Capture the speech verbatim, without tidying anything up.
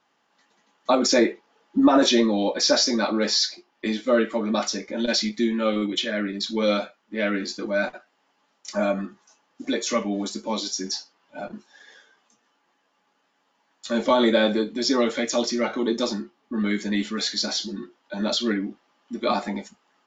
I would say managing or assessing that risk is very problematic unless you do know which areas were the areas that where um, blitz rubble was deposited. Um, and finally there, the, the zero fatality record, it doesn't remove the need for risk assessment, and that's really, I think if